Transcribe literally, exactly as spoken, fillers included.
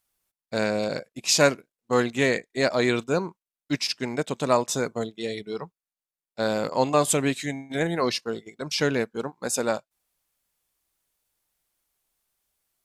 Ee, ikişer bölgeye ayırdığım üç günde total altı bölgeye ayırıyorum. Ee, ondan sonra bir iki gün dinlenip yine o üç bölgeye gidiyorum. Şöyle yapıyorum. Mesela